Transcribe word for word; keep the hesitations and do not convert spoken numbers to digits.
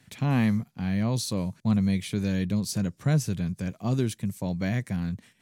time, I also want to make sure that I don't set a precedent that others can fall back on